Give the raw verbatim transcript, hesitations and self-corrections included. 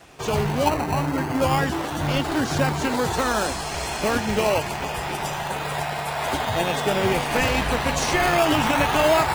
So one hundred yards, interception return. Third and goal. And it's going to be a fade for Fitzgerald, who's going to go up.